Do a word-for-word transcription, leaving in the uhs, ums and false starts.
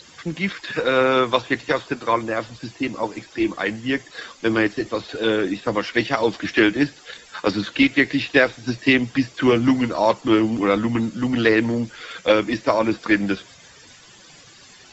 Gift, äh, was wirklich aufs zentrale Nervensystem auch extrem einwirkt, wenn man jetzt etwas, äh, ich sag mal, schwächer aufgestellt ist. Also es geht wirklich Nervensystem bis zur Lungenatmung oder Lungen, Lungenlähmung, äh, ist da alles drin. Das